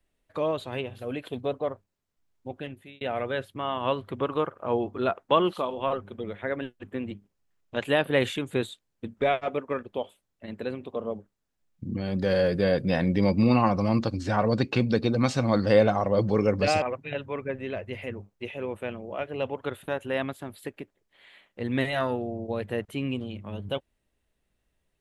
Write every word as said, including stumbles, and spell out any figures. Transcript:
اه صحيح، لو ليك في البرجر ممكن في عربية اسمها هالك برجر، او لا بالك او هالك برجر، حاجة من الاتنين دي. هتلاقيها في العشرين فيصل، بتبيع برجر تحفة، يعني انت لازم تجربه. ده ده يعني دي مضمونة على ضمانتك زي عربيات الكبدة كده مثلا، ولا هي لا عربيات برجر بس؟ لا العربية البرجر دي لا، دي حلوة، دي حلوة فعلا، واغلى برجر فيها هتلاقيها مثلا في سكة المية وتلاتين جنيه، وهتاكل